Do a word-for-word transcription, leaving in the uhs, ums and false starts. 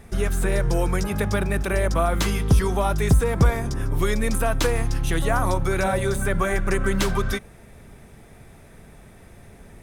Є все, бо мені тепер не треба відчувати себе винним за те, що я обираю себе і припиню бути